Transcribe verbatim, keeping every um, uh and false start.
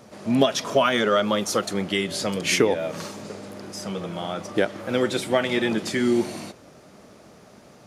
much quieter, I might start to engage some of the sure. uh, some of the mods. Yeah. And then we're just running it into two